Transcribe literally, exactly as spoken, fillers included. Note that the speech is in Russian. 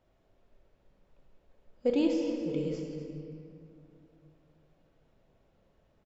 рис рис